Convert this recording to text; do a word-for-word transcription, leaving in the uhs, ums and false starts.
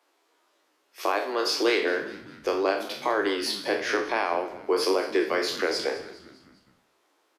Five months later, the Left Party's Petropau was elected vice president.